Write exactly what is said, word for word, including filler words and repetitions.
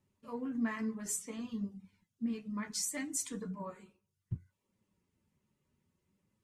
The old man was saying made much sense to the boy.